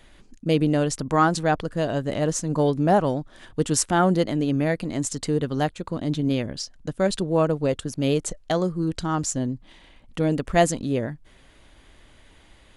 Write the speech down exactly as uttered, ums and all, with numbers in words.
Maybe noticed a bronze replica of the Edison Gold Medal, which was founded in the American Institute of Electrical Engineers, the first award of which was made to Elihu Thomson during the present year.